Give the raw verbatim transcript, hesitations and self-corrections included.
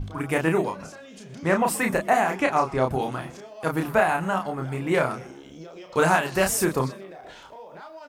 och garderoben. Men jag måste inte äga allt jag har på mig. Jag vill värna om miljön. Och det här är dessutom